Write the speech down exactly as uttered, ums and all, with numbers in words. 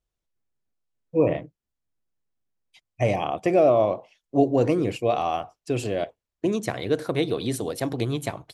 对。哎呀，这个我我跟你说啊，就是跟你讲一个特别有意思，我先不给你讲